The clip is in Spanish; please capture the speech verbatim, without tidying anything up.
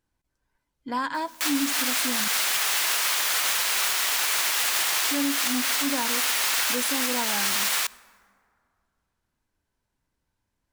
La administración musculares desagradables.